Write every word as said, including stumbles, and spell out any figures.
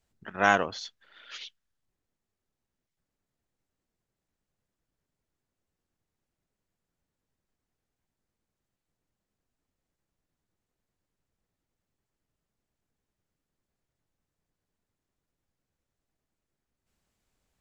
raros.